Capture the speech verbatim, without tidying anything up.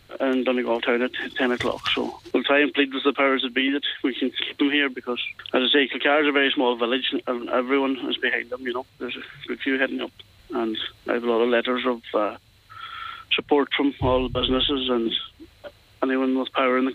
and then we go out at ten o'clock. So we'll try and plead with the powers that be that we can keep them here, because, as I say, Kilcar is a very small village and everyone is behind them, you know. There's a good few heading up, and I have a lot of letters of uh, support from all the businesses and anyone with power in the